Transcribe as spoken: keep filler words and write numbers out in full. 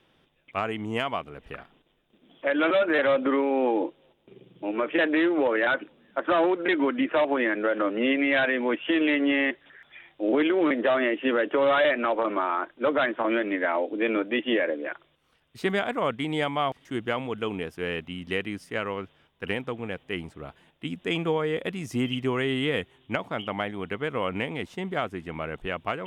ဘာတွေမြင်ရပါသလဲဖေအဲလောလောဆယ်တော့သူတို့ဟိုမဖြတ်သေးဘူးပေါ့ဗျာအစောအုပ်တစ်ကိုဒီဆောက်ဖို့ရန်အတွက်တော့မြေနေရာတွေကိုရှင်းလင်းခြင်းဝေလူဝင်ကြောင်းရဲ့ရှိပဲကြော်ရရဲ့နောက်ဘက်မှာလောက်ကင်ဆောင်ရွက်နေတာကိုဦးဇင်းတို့သိရှိရတယ်ဗျအရှင်ဗျအဲ့တော့ဒီနေရာမှာရွှေပြောင်းမှုလုပ်နေဆိုရယ်ဒီလေဒီဆရာတော်သတင်းသုံးခုနဲ့တိန်ဆိုတာဒီတိန်တော်ရဲ့အဲ့ဒီဇေဒီတော်ရဲ့နောက်ခံသမိုင်းလို့တပည့်တော်အနေငယ်ရှင်းပြစေချင်ပါတယ်ဖေဘာကြောင့်